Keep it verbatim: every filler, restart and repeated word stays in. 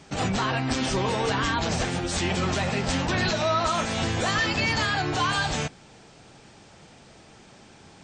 I'm out of control, I'm a sex machine ready to reload. Like it